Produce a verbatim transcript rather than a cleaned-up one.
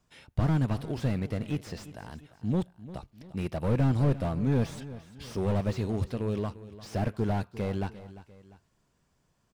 paranevat useimmiten itsestään, mutta niitä voidaan hoitaa myös suolavesihuhteluilla, särkylääkkeillä